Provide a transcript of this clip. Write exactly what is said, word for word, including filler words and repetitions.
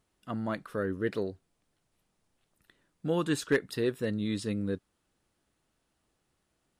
a micro riddle. More descriptive than using the